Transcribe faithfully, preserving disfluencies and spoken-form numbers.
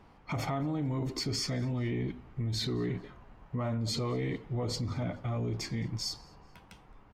Her family moved to Saint Louis, Missouri when Zoe was in her early teens.